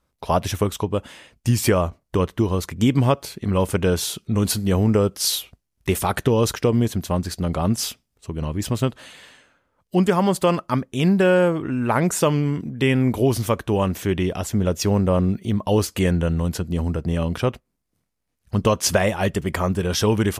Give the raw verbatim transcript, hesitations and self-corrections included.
kroatische Volksgruppe, die es ja dort durchaus gegeben hat, im Laufe des neunzehnten Jahrhunderts de facto ausgestorben ist, im zwanzigsten dann ganz, so genau wissen wir es nicht. Und wir haben uns dann am Ende langsam den großen Faktoren für die Assimilation dann im ausgehenden neunzehnten Jahrhundert näher angeschaut. Und dort zwei alte Bekannte der Show, würde ich